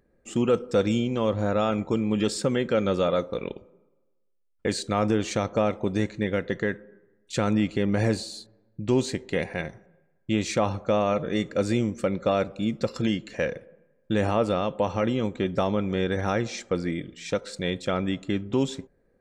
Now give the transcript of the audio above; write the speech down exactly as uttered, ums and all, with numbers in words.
खूबसूरत तरीन और हैरान कुन मुजस्समे का नज़ारा करो। इस नादिर शाहकार को देखने का टिकट चांदी के महज दो सिक्के हैं। ये शाहकार एक अजीम फ़नकार की तख्लीक है, लिहाजा पहाड़ियों के दामन में रिहाइश पजीर शख्स ने चांदी के दो सिक्के